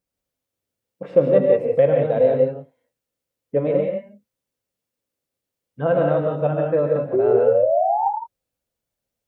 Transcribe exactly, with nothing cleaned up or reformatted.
Pues yo me desespero, me tarea. Yo miré. No, no, no, son solamente dos temporadas.